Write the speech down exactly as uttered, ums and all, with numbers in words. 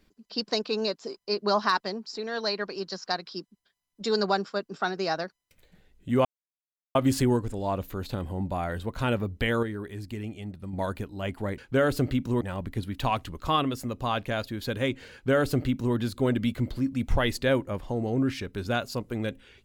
keep thinking it's it will happen sooner or later, but you just got to keep doing the one foot in front of the other. You obviously work with a lot of first-time home buyers. What kind of a barrier is getting into the market like right? There are some people who are now, because we've talked to economists in the podcast who have said, hey, there are some people who are just going to be completely priced out of home ownership. Is that something that